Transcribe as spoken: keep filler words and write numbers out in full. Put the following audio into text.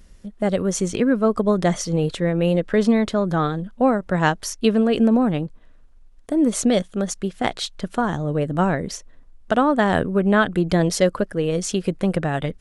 that it was his irrevocable destiny to remain a prisoner till dawn, or, perhaps, even late in the morning. Then the smith must be fetched to file away the bars. But all that would not be done so quickly as he could think about it.